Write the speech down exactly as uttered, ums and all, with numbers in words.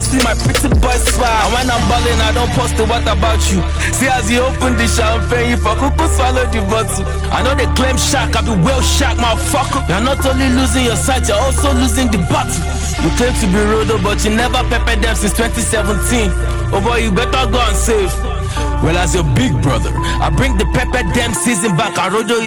See my pretty boy smile. And when I'm balling, I don't post it, what about you? See as you open the champagne, if I could swallow the bottle. I know they claim shark, I be well shark, motherfucker. You're not only losing your sight, you're also losing the battle. You claim to be Rodo, but you never peppered them since twenty seventeen. Oh boy, you better go and save. Well, as your big brother, I bring the pepper damn season back. I Rodo